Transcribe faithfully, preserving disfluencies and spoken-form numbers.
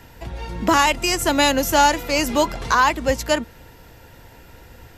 भारतीय समय अनुसार फेसबुक आठ बजकर